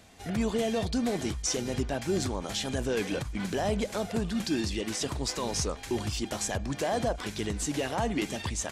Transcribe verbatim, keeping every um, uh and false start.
Lui aurait alors demandé si elle n'avait pas besoin d'un chien d'aveugle. Une blague un peu douteuse via les circonstances. Horrifié par sa boutade, après qu'Hélène Ségara lui ait appris sa